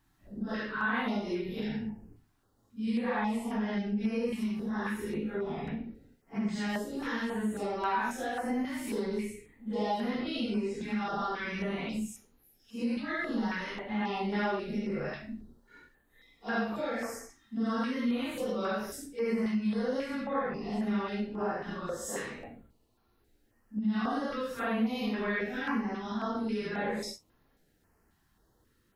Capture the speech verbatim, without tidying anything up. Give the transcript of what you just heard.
but I believe you. You guys have an amazing capacity for learning. And just because it's the last lesson in this series doesn't mean you should give up on learning the names. Keep working at it, and I know you can do it. Of course, knowing the names of the books isn't nearly as important as knowing what the books say. Knowing the books by name and where to find them will help you be a better student.